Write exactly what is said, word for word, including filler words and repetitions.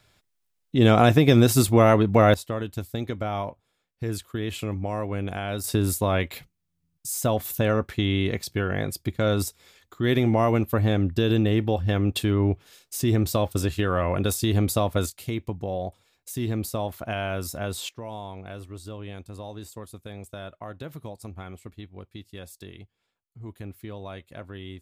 You know, and I think, and this is where I where I started to think about his creation of Marwyn as his like self-therapy experience, because creating Marwyn for him did enable him to see himself as a hero and to see himself as capable, see himself as as strong, as resilient, as all these sorts of things that are difficult sometimes for people with P T S D, who can feel like every